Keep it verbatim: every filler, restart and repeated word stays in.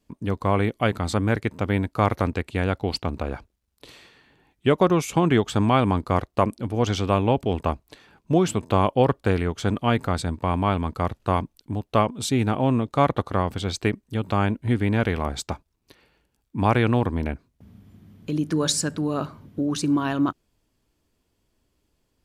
joka oli aikansa merkittävin kartantekijä ja kustantaja. Jokudus Hondiuksen maailmankartta vuosisadan lopulta muistuttaa Orteliuksen aikaisempaa maailmankarttaa, mutta siinä on kartograafisesti jotain hyvin erilaista. Marjo Nurminen. Eli tuossa tuo uusi maailma